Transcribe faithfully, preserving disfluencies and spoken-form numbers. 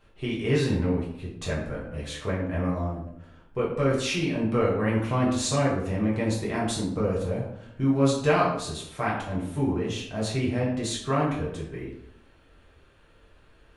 "He is in a wicked temper," exclaimed Emmeline. But both she and Bert were inclined to side with him against the absent Bertha, who was doubtless as fat and foolish as he had described her to be.